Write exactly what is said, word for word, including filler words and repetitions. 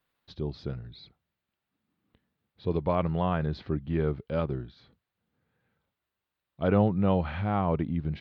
still sinners. So the bottom line is forgive others. I don't know how to even